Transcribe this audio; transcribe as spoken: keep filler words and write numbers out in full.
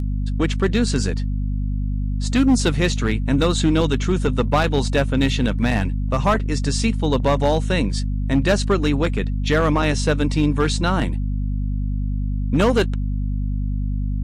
which produces it. Students of history and those who know the truth of the Bible's definition of man, the heart is deceitful above all things, and desperately wicked, Jeremiah seventeen verse nine. Know that